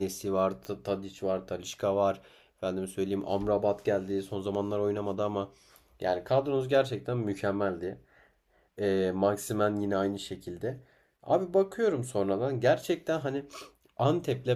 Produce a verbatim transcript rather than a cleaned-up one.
Nesi var, Tadic var, Talisca var. Efendim söyleyeyim, Amrabat geldi. Son zamanlar oynamadı ama yani kadronuz gerçekten mükemmeldi. E, Maximen yine aynı şekilde. Abi bakıyorum sonradan gerçekten hani Antep'le